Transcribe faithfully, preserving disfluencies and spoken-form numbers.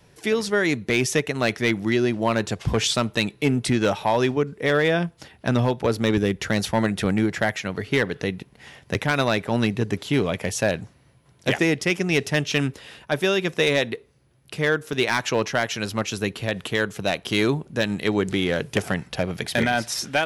feels very basic and like they really wanted to push something into the Hollywood area, and the hope was maybe they'd transform it into a new attraction over here, but they they kind of like only did the queue, like I said. If yeah. they had taken the attention, I feel like if they had cared for the actual attraction as much as they had cared for that queue, then it would be a different type of experience. And that's